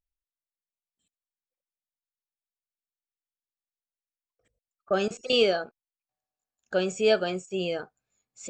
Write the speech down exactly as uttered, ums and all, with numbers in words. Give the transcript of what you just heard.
Coincido, coincido, coincido.